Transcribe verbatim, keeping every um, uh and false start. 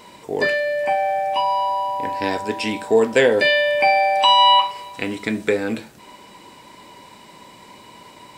chord and have the G chord there, and you can bend